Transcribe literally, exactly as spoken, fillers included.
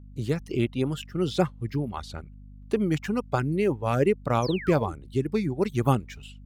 یتھ A T Ms چھنہٕ زانٛہہ ہجوم آسان تہٕ مےٚ چھنہٕ پننہ وارِ پرٛارن پیوان ییٚلہ بہٕ یور یوان چھس۔